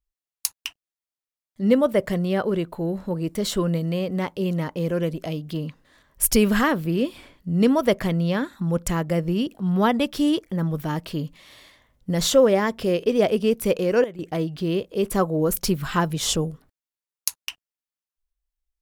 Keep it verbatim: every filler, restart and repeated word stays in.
Nĩ mũthekania ũrĩkũ ũgĩte show nene na ĩna eroreri aingĩ? Steve Harvey nĩ mũthekania, mũtangathi, mwandĩki na mũthaki. Na show yake ĩrĩa ĩgĩte eroreri aingĩ ĩtagwo Steve Harvey Show.